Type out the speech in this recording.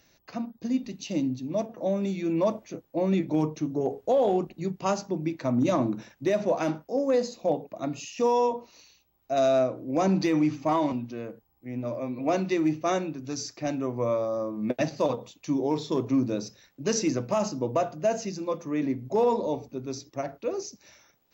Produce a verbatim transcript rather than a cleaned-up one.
complete change. Not only you not only go to go old, you possibly become young. Therefore, I'm always hope. I'm sure uh, one day we found, uh, you know, um, one day we found this kind of uh, method to also do this. This is possible, but that is not really goal of the, this practice.